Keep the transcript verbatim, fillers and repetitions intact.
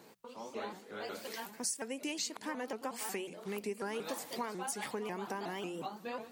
Os fyddi di eisiau paned o goffi, wnei di ddweud wrth plant i chwilio amdana i.